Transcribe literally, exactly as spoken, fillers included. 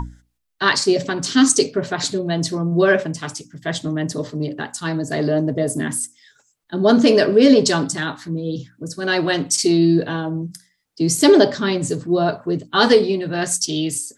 actually a fantastic professional mentor and were a fantastic professional mentor for me at that time as I learned the business. And one thing that really jumped out for me was when I went to um, do similar kinds of work with other universities